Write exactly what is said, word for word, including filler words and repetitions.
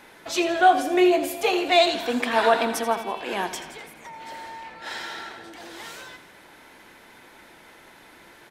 She loves me and Stevie. I think I want him to have what he had.